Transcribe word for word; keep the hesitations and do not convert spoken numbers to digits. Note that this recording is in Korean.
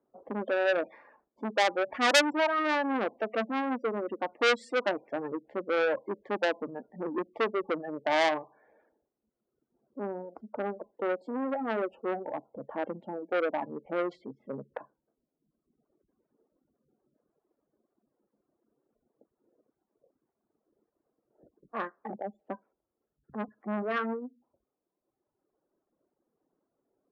근데 진짜 뭐 다른 사람이 어떻게 사는지는 우리가 볼 수가 없잖아. 유튜브 유튜버 보면 유튜브 보면서 음, 그런 것도 취미생활로 좋은 것 같아. 다른 정보를 많이 배울 수 있으니까. 아, 알았어. 어, 안녕.